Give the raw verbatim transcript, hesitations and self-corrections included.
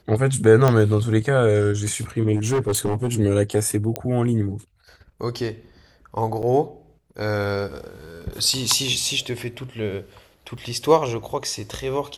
En fait, ben non, mais dans tous les cas, euh, j'ai supprimé le jeu parce qu'en fait, je me la cassais beaucoup en ligne, moi. Ok. En gros, euh, si, si, si je te fais toute le, toute l'histoire, je crois que c'est Trevor